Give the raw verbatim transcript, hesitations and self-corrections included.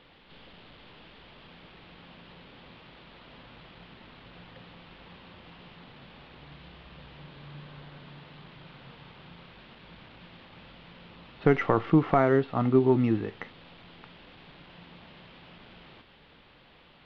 Search for Foo Fighters on Google Music.